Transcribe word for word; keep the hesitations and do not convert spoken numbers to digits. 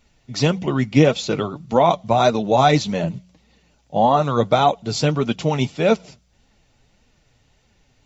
exemplary gifts that are brought by the wise men on or about December the twenty-fifth,